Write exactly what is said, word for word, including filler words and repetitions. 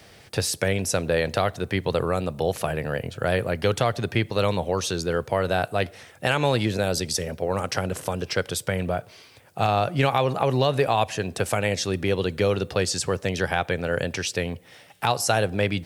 to Spain someday and talk to the people that run the bullfighting rings, right? Like go talk to the people that own the horses that are part of that. Like, and I'm only using that as an example. We're not trying to fund a trip to Spain, but uh, you know, I would, I would love the option to financially be able to go to the places where things are happening that are interesting outside of maybe